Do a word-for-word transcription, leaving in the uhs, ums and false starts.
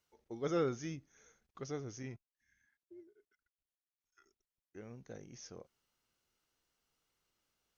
O cosas así, cosas así. Que nunca hizo.